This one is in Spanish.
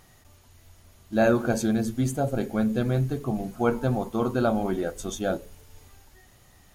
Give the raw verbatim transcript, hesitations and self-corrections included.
La educación es vista frecuentemente como un fuerte motor de la movilidad social.